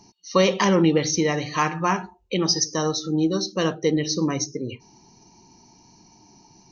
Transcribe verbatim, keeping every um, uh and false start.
Fue a la Universidad de Harvard en los Estados Unidos para obtener su maestría.